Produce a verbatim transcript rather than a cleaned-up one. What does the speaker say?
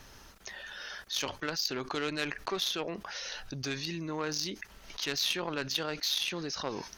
Sur place, c'est le colonel Cosseron de Villenoisy qui assure la direction des travaux.